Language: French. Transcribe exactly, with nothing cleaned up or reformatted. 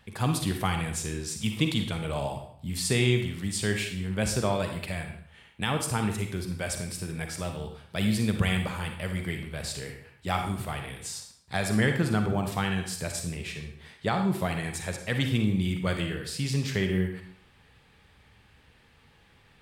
it comes to your finances, you think you've done it all. You've saved, you've researched, you've invested all that you can. Now it's time to take those investments to the next level by using the brand behind every great investor, Yahoo Finance. As America's number one finance destination, Yahoo Finance has everything you need, whether you're a seasoned trader,